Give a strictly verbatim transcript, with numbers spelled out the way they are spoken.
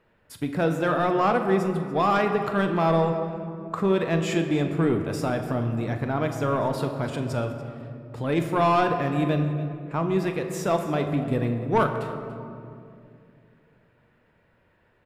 It's because there are a lot of reasons why the current model could and should be improved. Aside from the economics, there are also questions of play fraud and even how music itself might be getting worked.